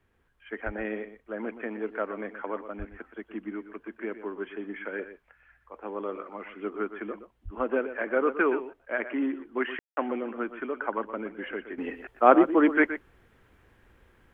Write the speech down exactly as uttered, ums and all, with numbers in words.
সেখানে ক্লাইমেট চেঞ্জের কারণে খাবার পানির ক্ষেত্রে কি বিরূপ প্রতিক্রিয়া পড়বে সেই বিষয়ে কথা বলার আমার সুযোগ হয়েছিল। দু হাজার এগারোতেও একই বৈশ্বিক সম্মেলন হয়েছিল খাবার পানির বিষয়টি নিয়ে। তারই পরিপ্রেক্ষিতে